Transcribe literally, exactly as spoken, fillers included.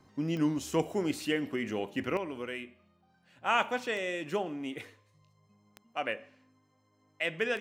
Quindi non so come sia in quei giochi, però lo vorrei... Ah, qua c'è Johnny. Vabbè. È bella